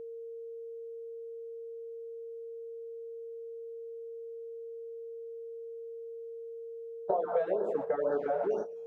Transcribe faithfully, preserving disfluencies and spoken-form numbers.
From Gardner Bentley.